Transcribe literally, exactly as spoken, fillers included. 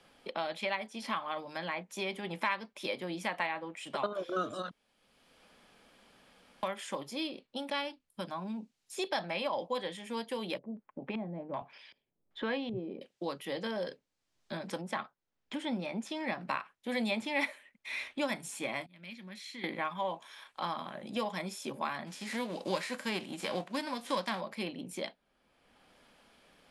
呃，谁来机场了，我们来接，就你发个帖，就一下大家都知道。嗯嗯嗯。而手机应该可能基本没有，或者是说就也不普遍的那种。所以我觉得，嗯，怎么讲，就是年轻人吧，就是年轻人又很闲，也没什么事，然后呃又很喜欢。其实我我是可以理解，我不会那么做，但我可以理解。